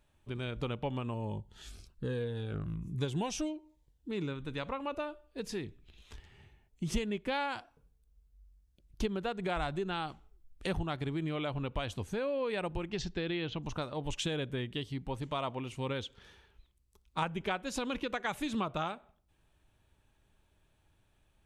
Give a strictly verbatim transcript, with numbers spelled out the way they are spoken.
τον επόμενο ε, δεσμό σου, μη λέτε τέτοια πράγματα, έτσι. Γενικά και μετά την καραντίνα έχουν ακριβήνει όλα, έχουν πάει στο Θεό. Οι αεροπορικές εταιρείες, όπως, όπως ξέρετε και έχει υποθεί πάρα πολλές φορές, αντικατέστησαν μέχρι και τα καθίσματα